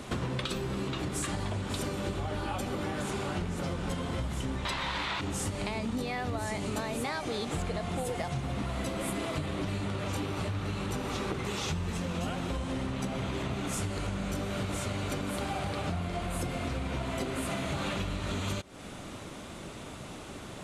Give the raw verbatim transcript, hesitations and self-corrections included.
And here my, my Navi is gonna pull it up.